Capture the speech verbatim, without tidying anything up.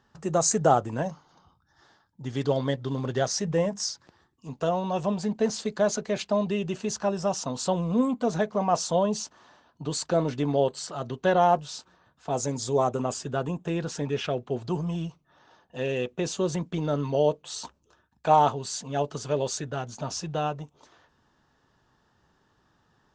da cidade, né? Devido ao aumento do número de acidentes. Então, nós vamos intensificar essa questão de, de fiscalização. São muitas reclamações dos canos de motos adulterados, fazendo zoada na cidade inteira, sem deixar o povo dormir. É, pessoas empinando motos, carros em altas velocidades na cidade.